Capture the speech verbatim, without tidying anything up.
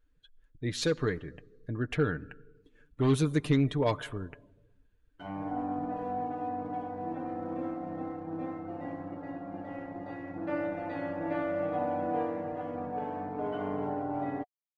They separated and returned. Goes of the King to Oxford.